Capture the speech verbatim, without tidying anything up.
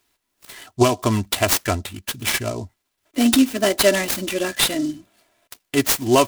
Welcome, Tess Gunty, to the show. Thank you for that generous introduction. It's lovely